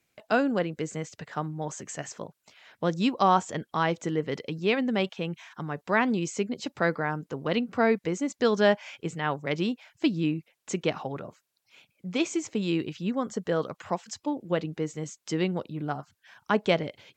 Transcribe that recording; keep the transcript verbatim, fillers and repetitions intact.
own wedding business to become more successful? Well, you asked and I've delivered. A year in the making, and my brand new signature program, the Wedding Pro Business Builder, is now ready for you to get hold of. This is for you if you want to build a profitable wedding business doing what you love. I get it.